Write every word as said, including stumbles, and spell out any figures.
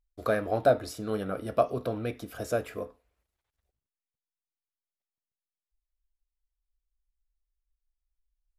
sont quand même rentables, sinon il n'y a, y a pas autant de mecs qui feraient ça, tu vois.